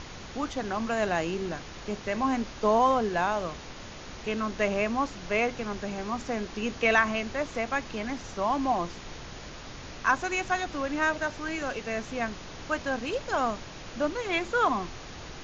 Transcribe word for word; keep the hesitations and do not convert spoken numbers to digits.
escuche el nombre de la isla, que estemos en todos lados, que nos dejemos ver, que nos dejemos sentir, que la gente sepa quiénes somos. Hace diez años tú venías a Estados Unidos y te decían, Puerto Rico, ¿dónde es eso?